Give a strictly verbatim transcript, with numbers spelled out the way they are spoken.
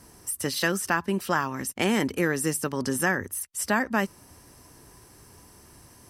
to show-stopping flowers and irresistible desserts. Start by